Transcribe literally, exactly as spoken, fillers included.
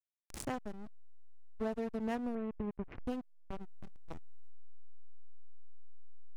seven. Whether the memory be distinct from